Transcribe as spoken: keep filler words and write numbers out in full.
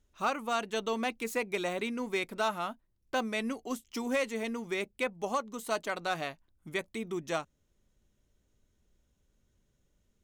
ਹਰ ਵਾਰ ਜਦੋਂ ਮੈਂ ਕਿਸੇ ਗਿਲਹਰੀ ਨੂੰ ਵੇਖਦਾ ਹਾਂ ਤਾਂ ਮੈਨੂੰ ਉਸ ਚੂਹੇ ਜਿਹੇ ਨੂੰ ਵੇਖ ਕੇ ਬਹੁਤ ਗੁੱਸਾ ਚੜ੍ਹਦਾ ਹੈ ਵਿਅਕਤੀ ਦੂਜਾ